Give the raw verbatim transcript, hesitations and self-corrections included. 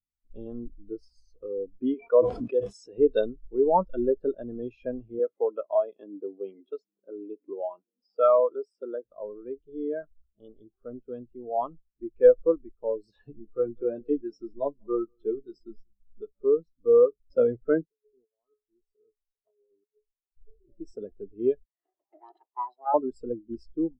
and this uh, beak got gets hidden, we want a little animation here for the eye and the wing, just a little one. So let's select our rig here, and in frame twenty-one, be careful because in frame twenty this is not bird two, this is the first bird. So in frame it is selected here. We select these two